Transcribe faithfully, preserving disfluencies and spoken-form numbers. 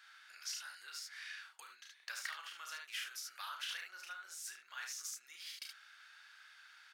des Landes. Und das kann man schon mal sagen, die schönsten Bahnstrecken des Landes sind meistens nicht